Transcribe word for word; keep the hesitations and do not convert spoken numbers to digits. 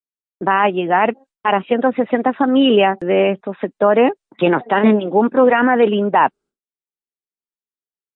va a llegar para ciento sesenta familias de estos sectores que no están en ningún programa del INDAP.